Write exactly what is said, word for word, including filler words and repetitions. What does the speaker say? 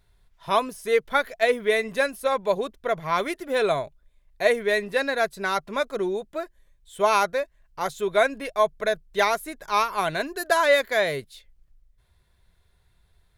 हम शेफक एहि व्यंजनसँ बहुत प्रभावित भेलहुँ। एहि व्यंजन रचनात्मक रूप, स्वाद आ सुगन्धि अप्रत्याशित आ आनन्ददायक अछि।